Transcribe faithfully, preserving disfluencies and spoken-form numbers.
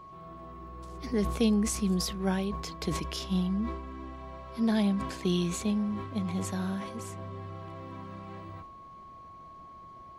and the thing seems right to the king, and I am pleasing in his eyes.